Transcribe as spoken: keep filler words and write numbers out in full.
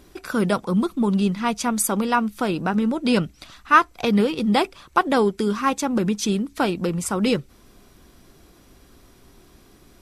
khởi động ở mức một nghìn hai trăm sáu mươi lăm phẩy ba mươi mốt điểm, hát en ích Index bắt đầu từ hai trăm bảy mươi chín phẩy bảy mươi sáu điểm.